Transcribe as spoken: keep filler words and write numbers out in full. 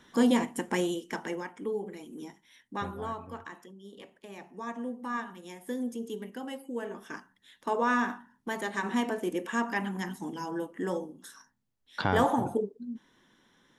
ก็อยากจะไปกลับไปวาดรูปอะไรอย่างเงี้ยบาไปงรอบก็วาดรูปอาจจะมีแอบแอบวาดรูปบ้างอะไรเงี้ยซึ่งจริงๆมันก็ไม่ควรหรอกค่ะเพราะว่ามันจะทำให้ประสิทธิภาพการทำงานของเราลดลงค่ะครัแล้วของบ คุณ